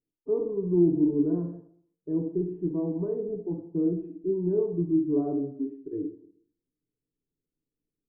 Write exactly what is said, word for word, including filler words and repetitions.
Ano Novo Lunar é o festival mais importante em ambos os lados do estreito.